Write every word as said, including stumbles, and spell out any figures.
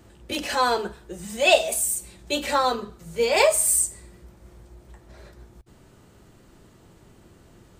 become this, become this?